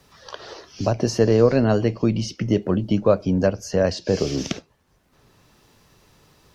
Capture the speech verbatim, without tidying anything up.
Batez ere horren aldeko irizpide politikoak indartzea espero dut.